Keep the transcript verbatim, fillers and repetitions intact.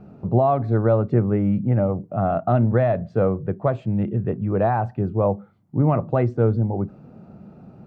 blogs are relatively, you know, uh, unread. So the question that you would ask is, well, we want to place those in what we